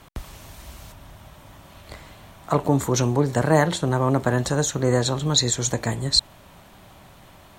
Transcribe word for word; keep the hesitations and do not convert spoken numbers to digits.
El confús embull d'arrels donava una aparença de solidesa als massissos de canyes.